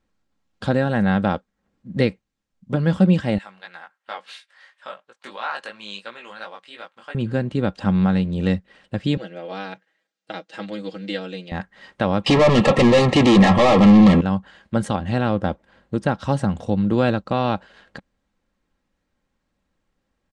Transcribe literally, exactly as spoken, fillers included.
เขาเรียกว่าอะไรนะแบบเด็กมันไม่ค่อยมีใครทำกันอะแบบเถอะหรือว่าอาจจะมีก็ไม่รู้นะแต่ว่าพี่แบบไม่ค่อยมีเพื่อนที่แบบทำอะไรอย่างงี้เลยแล้วพี่เหมือนแบบว่าแบบทำคนอยู่คนเดียวอะไรเงี้ยแต่ว่าพี่ว่ามันก็เป็นเรื่องที่ดีนะเพราะแบบมันเหมือนเรามันสอนให้เราแบบรู้จักเข้าสังคมด้วยแล้วก็